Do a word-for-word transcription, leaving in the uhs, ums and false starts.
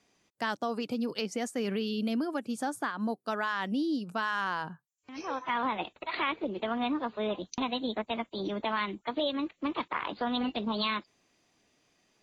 กล่าวต่อวิทยุเอเชียเสรีในมื้อวันที่ยี่สิบสามมกราคมนี้ว่าเท่าเก่าหั่นแหละราคาขึ้นแต่ว่าเงินเท่ากับเฟ้อดิถ้าได้ดีก็แต่ละปีอยู่แต่ว่ากาแฟมันมันก็ตายช่วงนี้มันเป็นพยาธิ